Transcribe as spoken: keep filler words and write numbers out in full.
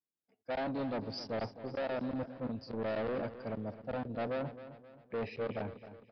Kandi ndagusaba kuba n'umukunzi wawe akaramata ndaba préférant.